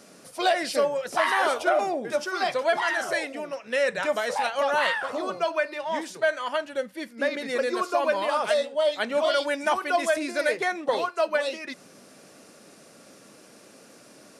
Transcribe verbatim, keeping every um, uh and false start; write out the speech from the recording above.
Flation. So, so no, it's true. It's true. So when man is saying you're not near that, but it's like, all right, but cool. You're nowhere near Arsenal. You spent one hundred fifty Maybe, million in the summer, and, wait, wait, and you're wait, going to win nothing this season near. again, bro. You're nowhere near.